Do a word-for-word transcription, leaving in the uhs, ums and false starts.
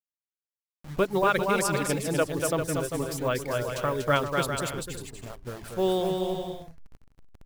But in a lot of cases, you're going to end up with something that looks like uh, Charlie Brown Christmas tree. Not very full.